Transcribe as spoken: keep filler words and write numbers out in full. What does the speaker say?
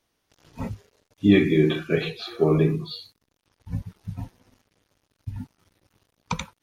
Hier gilt rechts vor links.